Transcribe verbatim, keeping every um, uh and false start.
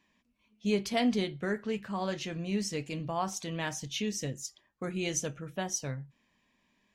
He attended Berklee College of Music in Boston, Massachusetts, where he is a professor.